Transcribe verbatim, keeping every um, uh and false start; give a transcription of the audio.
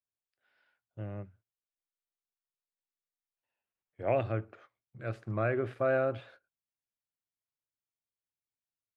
Äh, ja, halt ersten Mai gefeiert.